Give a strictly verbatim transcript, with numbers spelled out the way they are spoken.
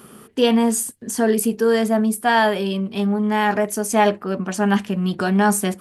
tienes solicitudes de amistad en, en una red social con personas que ni conoces,